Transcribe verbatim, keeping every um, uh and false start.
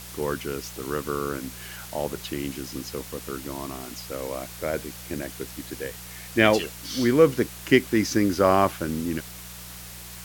gorgeous, the river and all the changes and so forth are going on. So uh, glad to connect with you today. Now, we love to kick these things off and, you know,